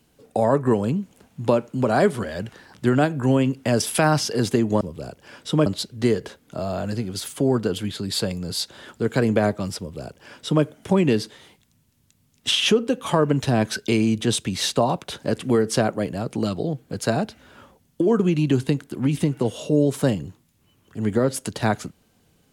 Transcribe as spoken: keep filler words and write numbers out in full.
are growing, but what I've read, they're not growing as fast as they want of that. So my did, uh, and I think it was Ford that was recently saying this. They're cutting back on some of that. So my point is, should the carbon tax A just be stopped at where it's at right now, at the level it's at, or do we need to think rethink the whole thing in regards to the tax?